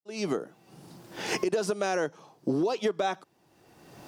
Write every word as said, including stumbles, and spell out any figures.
believer. It doesn't matter what your background